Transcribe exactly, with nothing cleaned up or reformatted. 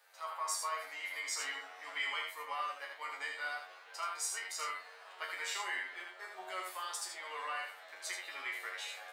half past five in the evening, so you, you'll be awake for a while at that point, and then uh, time to sleep. So I can assure you, it, it will go fast and you'll arrive particularly fresh.